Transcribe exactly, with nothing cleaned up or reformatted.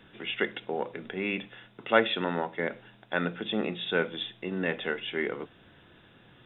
restrict or impede the placing on the market and the putting in service in their territory of a